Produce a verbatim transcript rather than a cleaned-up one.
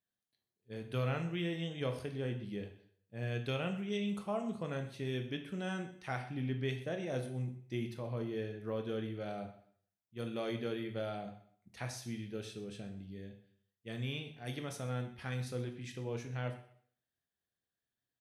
دارن روی این یا خیلی های دیگه دارن روی این کار میکنن که بتونن تحلیل بهتری از اون دیتاهای راداری و یا لایداری و تصویری داشته باشن دیگه. یعنی اگه مثلا پنج سال پیش تو باشون حرف